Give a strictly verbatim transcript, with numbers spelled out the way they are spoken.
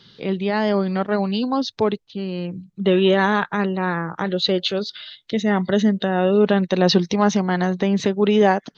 El día de hoy nos reunimos porque debido a, a la, a los hechos que se han presentado durante las últimas semanas de inseguridad,